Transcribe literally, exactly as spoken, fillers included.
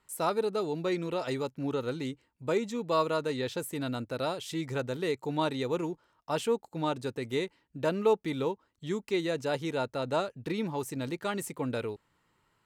ಸಾವಿರದ ಒಂಬೈನೂರ ಐವತ್ಮೂರರಲ್ಲಿ, ಬೈಜೂ ಬಾವ್ರಾದ ಯಶಸ್ಸಿನ ನಂತರ ಶೀಘ್ರದಲ್ಲೇ ಕುಮಾರಿಯವರು ಅಶೋಕ್ ಕುಮಾರ್ ಜೊತೆಗೆ ಡನ್ಲೋಪಿಲೋ ಯುಕೆಯ ಜಾಹೀರಾತಾದ ಡ್ರೀಮ್ ಹೌಸಿನಲ್ಲಿ ಕಾಣಿಸಿಕೊಂಡರು.